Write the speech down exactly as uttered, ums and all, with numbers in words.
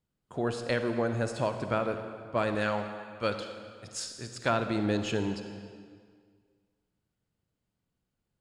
Of course, everyone has talked about it by now, but it's it's got to be mentioned.